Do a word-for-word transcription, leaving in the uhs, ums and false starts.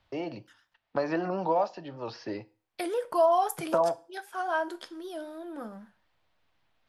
dele, mas ele não gosta de você. Ele gosta, ele Então, tinha falado que me ama.